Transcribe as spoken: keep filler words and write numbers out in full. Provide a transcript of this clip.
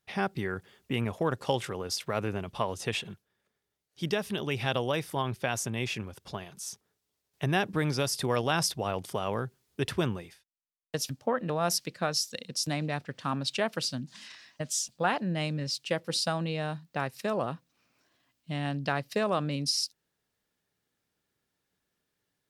happier being a horticulturalist rather than a politician. He definitely had a lifelong fascination with plants. And that brings us to our last wildflower, the twin leaf. It's important to us because it's named after Thomas Jefferson. Its Latin name is Jeffersonia diphylla, and diphylla means